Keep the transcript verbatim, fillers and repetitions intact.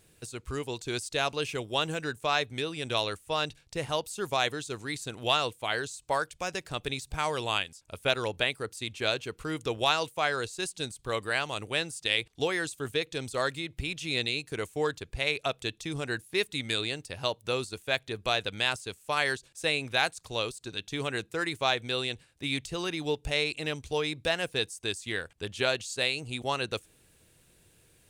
Approval to establish a one hundred five million dollars fund to help survivors of recent wildfires sparked by the company's power lines. A federal bankruptcy judge approved the Wildfire Assistance Program on Wednesday. Lawyers for victims argued P G and E could afford to pay up to two hundred fifty million dollars to help those affected by the massive fires, saying that's close to the two hundred thirty-five million dollars the utility will pay in employee benefits this year. The judge saying he wanted the